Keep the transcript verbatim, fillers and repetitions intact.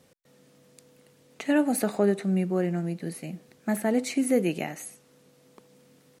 چرا واسه خودتون میبرین و میدوزین؟ مسئله چیز دیگه است.